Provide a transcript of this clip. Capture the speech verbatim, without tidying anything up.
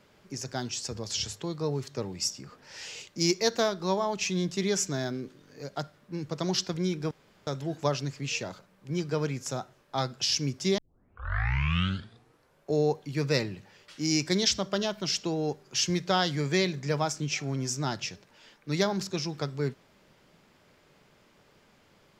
и заканчивается двадцать шестой главой, второй стих. И эта глава очень интересная, потому что в ней говорится о двух важных вещах. В них говорится о Шмите, о Йовель. И, конечно, понятно, что Шмита, Йовель для вас ничего не значит. Но я вам скажу, как бы,